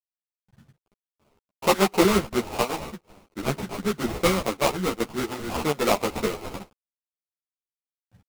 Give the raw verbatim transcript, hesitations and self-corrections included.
Comme au Collège de France, l'intitulé des sœurs varie avec l'évolution de la recherche.